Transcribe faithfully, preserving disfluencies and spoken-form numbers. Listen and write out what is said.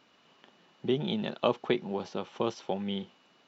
being in an earthquake was A first for me